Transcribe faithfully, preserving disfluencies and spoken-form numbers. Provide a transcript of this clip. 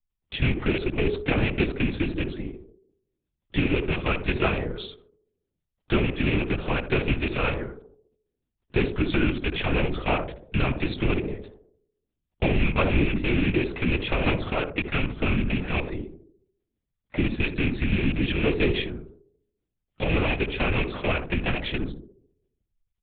Two principles guide this consistency. Do what the heart desires. Don't do what the heart doesn't desire. This preserves the child's heart, not destroying it. Only by maintaining this can the child's heart become firm and healthy. Consistency in visualization. Allow the child's heart and actions